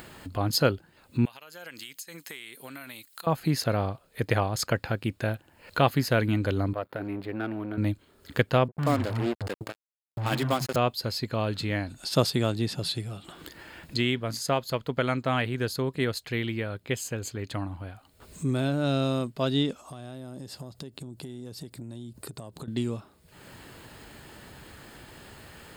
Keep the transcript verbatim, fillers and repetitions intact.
ਬਾਂਸਲ ਮਹਾਰਾਜਾ ਰਣਜੀਤ ਸਿੰਘ ਅਤੇ ਉਹਨਾਂ ਨੇ ਕਾਫੀ ਸਾਰਾ ਇਤਿਹਾਸ ਇਕੱਠਾ ਕੀਤਾ, ਕਾਫੀ ਸਾਰੀਆਂ ਗੱਲਾਂ ਬਾਤਾਂ ਨੇ ਜਿਨ੍ਹਾਂ ਨੂੰ ਉਹਨਾਂ ਨੇ ਕਿਤਾਬਾਂ ਦਾ ਰੂਪ ਦਿੱਤਾ। ਹਾਂਜੀ ਬਾਂਸਲ ਸਾਹਿਬ ਸਤਿ ਸ਼੍ਰੀ ਅਕਾਲ ਜੀ। ਐਨ ਸਤਿ ਸ਼੍ਰੀ ਅਕਾਲ ਜੀ। ਸਤਿ ਸ਼੍ਰੀ ਅਕਾਲ ਜੀ। ਬਾਂਸਲ ਸਾਹਿਬ ਸਭ ਤੋਂ ਪਹਿਲਾਂ ਤਾਂ ਇਹੀ ਦੱਸੋ ਕਿ ਆਸਟ੍ਰੇਲੀਆ ਕਿਸ ਸਿਲਸਿਲੇ 'ਚ ਆਉਣਾ ਹੋਇਆ? ਮੈਂ ਭਾਅ ਜੀ ਆਇਆ ਹਾਂ ਇਸ ਵਾਸਤੇ ਕਿਉਂਕਿ ਅਸੀਂ ਇੱਕ ਨਈ ਕਿਤਾਬ ਕੱਢੀ ਵਾ